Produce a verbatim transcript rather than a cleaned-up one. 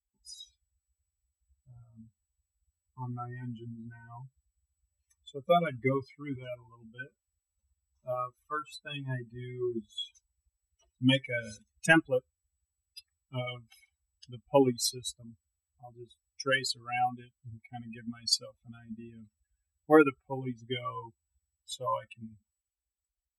um, on my engines now. So I thought I'd go through that a little bit. Uh, first thing I do is make a template of the pulley system. I'll just trace around it and kind of give myself an idea of where the pulleys go so I can